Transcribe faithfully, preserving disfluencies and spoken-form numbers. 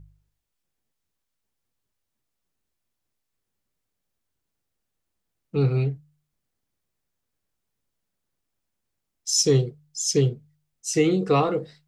Uhum. Sim, sim. Sim, claro.